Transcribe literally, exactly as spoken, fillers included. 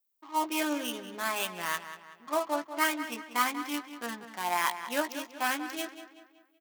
ごびょういんまえがごごさんじさんじゅっぷんからよじさんじゅっぷん